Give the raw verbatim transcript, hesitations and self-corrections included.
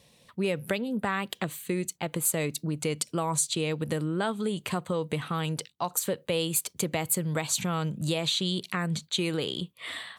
We are bringing back a food episode we did last year with the lovely couple behind Oxford-based Tibetan restaurant Yeshi and Julie.